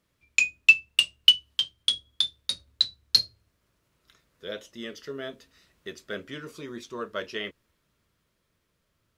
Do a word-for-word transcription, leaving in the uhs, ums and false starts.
That's the instrument. It's been beautifully restored by James.